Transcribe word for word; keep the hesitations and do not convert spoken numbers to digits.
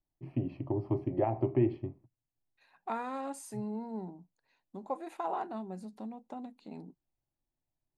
Fish, como se fosse gato ou peixe? Ah, sim. Nunca ouvi falar, não, mas eu estou notando aqui.